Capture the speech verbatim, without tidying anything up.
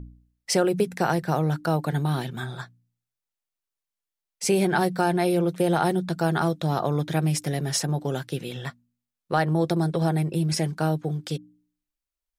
Se oli pitkä aika olla kaukana maailmalla. Siihen aikaan ei ollut vielä ainuttakaan autoa ollut rämistelemässä Mukulakivillä. Vain muutaman tuhannen ihmisen kaupunki,